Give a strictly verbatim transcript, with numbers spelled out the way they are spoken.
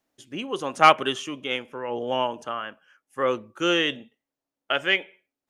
he was on top of this shoe game for a long time, for a good, I think